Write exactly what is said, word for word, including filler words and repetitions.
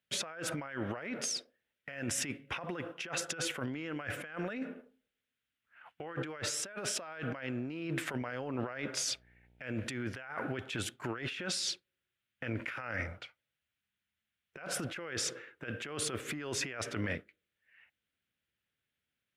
exercise my rights and seek public justice for me and my family? Or do I set aside my need for my own rights and do that which is gracious and kind? That's the choice that Joseph feels he has to make.